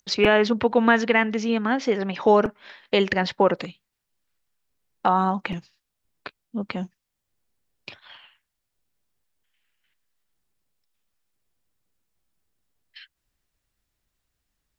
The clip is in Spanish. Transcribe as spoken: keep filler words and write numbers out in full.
Ciudades un poco más grandes y demás, es mejor el transporte. Ah, ok, ok.